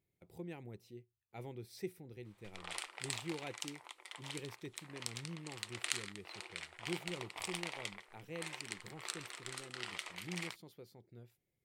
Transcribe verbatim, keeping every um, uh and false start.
la première moitié, avant de s'effondrer littéralement. Les J O ratés, il lui restait tout de même un immense défi à l'U S Open. Devenir le premier homme à réaliser les grands chelems sur une année depuis mille neuf cent soixante-neuf,